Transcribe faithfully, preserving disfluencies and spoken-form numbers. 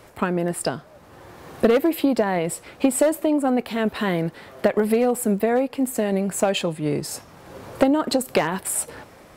Prime Minister. But every few days he says things on the campaign that reveal some very concerning social views. They're not just gaffes,